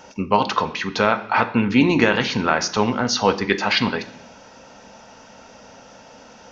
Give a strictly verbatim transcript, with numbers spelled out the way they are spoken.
Bordcomputer hatten weniger Rechenleistung als heutige Taschenrechner.